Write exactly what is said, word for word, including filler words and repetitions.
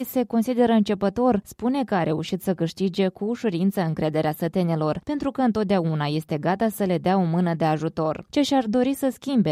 se consideră începător, spune că a reușit să câștige cu ușurință încrederea sătenilor, pentru că întotdeauna este gata să le dea o mână de ajutor. Ce și-ar dori să schimbe